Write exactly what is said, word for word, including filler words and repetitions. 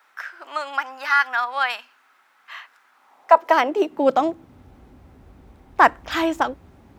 คือมึงมันยากนะเว้ยกับการที่กูต้องตัดใครสัก